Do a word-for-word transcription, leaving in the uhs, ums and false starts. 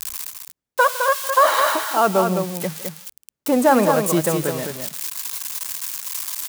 아 너무, 아, 너무 웃겨. 웃겨. 괜찮은 거 같지 이 정도면.